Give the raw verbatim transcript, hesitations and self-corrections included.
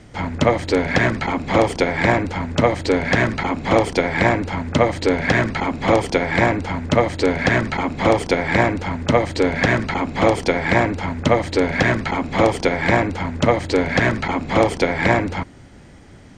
Pump after hand, pump after hand, pump after hand, pump after hand, pump after hand, pump after hand, pump after hand, pump after hand, pump after hand, pump after hand, pump after hand, pump after hand, pump after hand, pump after hand, pump.